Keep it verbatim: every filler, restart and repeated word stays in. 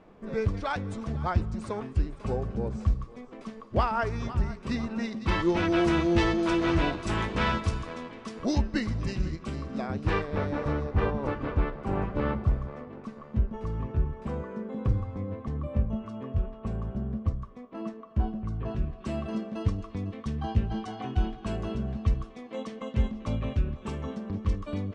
They try to hide something from us. Why the killing you? Who be the killer?